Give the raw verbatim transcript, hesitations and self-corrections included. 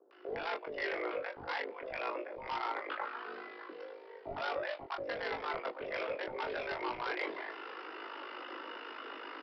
எல்லாம் குச்சிகளுமே வந்து காய் பூச்சிகளை வந்து மாற ஆரம்பிக்கும். அதாவது பச்சை நிறமா இருந்த குச்சிகள் வந்து மஞ்சள் நிறமா மாறி